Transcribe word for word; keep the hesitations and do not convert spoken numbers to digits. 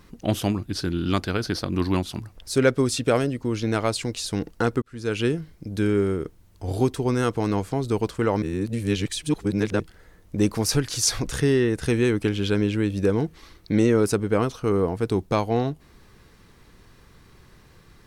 ensemble. Et c'est l'intérêt, c'est ça, de jouer ensemble. Cela peut aussi permettre du coup aux générations qui sont un peu plus âgées de retourner un peu en enfance, de retrouver leur du V G X, des consoles qui sont très très vieilles auxquelles j'ai jamais joué évidemment, mais euh, ça peut permettre euh, en fait aux parents